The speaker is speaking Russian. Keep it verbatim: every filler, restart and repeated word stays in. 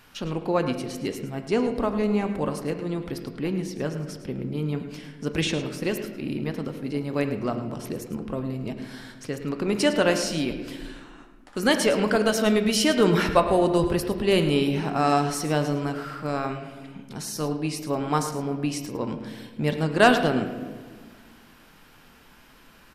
руководитель Следственного отдела Управления по расследованию преступлений, связанных с применением запрещенных средств и методов ведения войны Главного следственного управления Следственного комитета России. Вы знаете, мы когда с вами беседуем по поводу преступлений, связанных с убийством, массовым убийством мирных граждан,